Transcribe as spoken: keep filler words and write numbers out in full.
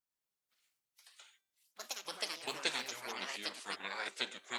One thing I do want to give for I think